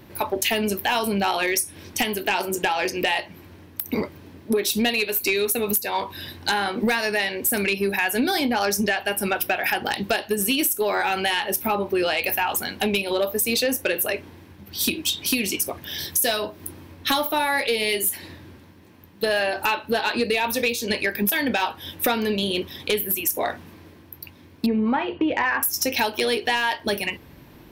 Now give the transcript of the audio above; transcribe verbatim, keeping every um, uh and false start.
a couple tens of thousand dollars, tens of thousands of dollars in debt, which many of us do, some of us don't, um, rather than somebody who has a million dollars in debt. That's a much better headline. But the Z-score on that is probably like a thousand. I'm being a little facetious, but it's like huge, huge Z-score. So how far is the, uh, the, the observation that you're concerned about from the mean is the Z-score. You might be asked to calculate that like in an